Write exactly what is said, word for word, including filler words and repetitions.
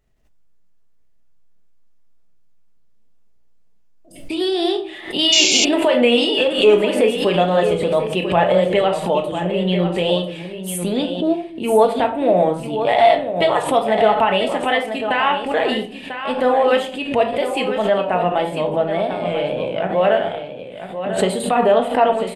Sim, e, e não foi nem. ele- Eu nem sei se foi na adolescência ou não, porque pa- é, pelas fotos, um menino tem cinco e o outro tá com onze. É, pelas fotos, né? Pela aparência, parece que tá por aí. Então eu acho que pode ter sido quando ela tava mais nova, né? É, agora, não sei se os pais dela ficaram muito